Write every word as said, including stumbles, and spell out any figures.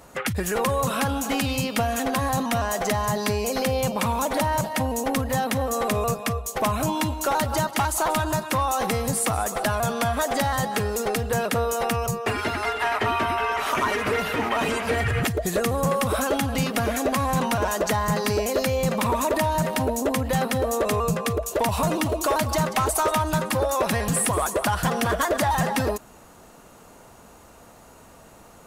रोहन दीवाना मजा ले ले भरपूर हो पंकज पासवान कहे सटाना जादूर हो रोहन दीवाना मजा ले ले भरपूर हो पंकज पासवान कहे सटाना जादू।